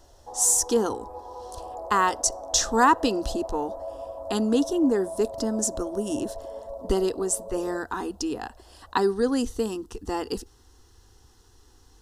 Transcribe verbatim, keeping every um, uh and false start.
skill at trapping people and making their victims believe that it was their idea. I really think that if